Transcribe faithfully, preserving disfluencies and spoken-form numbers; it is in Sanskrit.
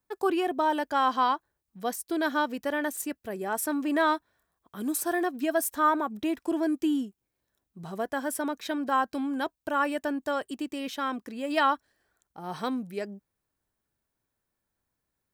कोरियर्बालकाः वस्तुनः वितरणस्य प्रयासं विना अनुसरणव्यवस्थाम् अप्डेट् कुर्वन्ति, भवतः समक्षं दातुं न प्रायतन्त इति तेषां क्रियया अहं व्यग्रः।